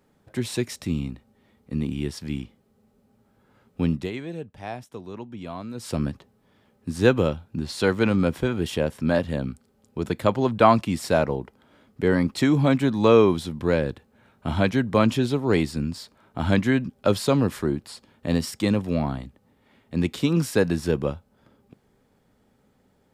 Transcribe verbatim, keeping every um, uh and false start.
Chapter sixteen in the E S V. When David had passed a little beyond the summit, Ziba, the servant of Mephibosheth, met him, with a couple of donkeys saddled, bearing two hundred loaves of bread, a hundred bunches of raisins, a hundred of summer fruits, and a skin of wine. And the king said to Ziba,